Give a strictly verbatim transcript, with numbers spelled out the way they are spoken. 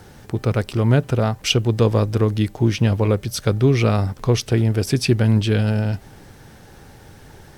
półtora kilometra, przebudowa drogi Kuźnia-Wola Piecka Duża. Koszt tej inwestycji będzie